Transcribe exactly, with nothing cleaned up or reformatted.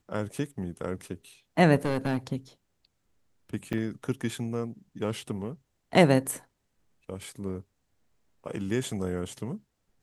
Erkek miydi? Erkek. Evet, evet, erkek. Peki kırk yaşından yaşlı mı? Evet. Yaşlı. Ha, elli yaşından yaşlı mı?